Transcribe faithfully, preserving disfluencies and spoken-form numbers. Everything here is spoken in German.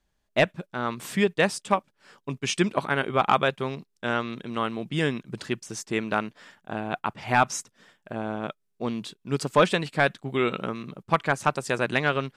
App ähm, für Desktop und bestimmt auch einer Überarbeitung ähm, im neuen mobilen Betriebssystem dann äh, ab Herbst. Äh, und nur zur Vollständigkeit, Google ähm, Podcast hat das ja seit längerem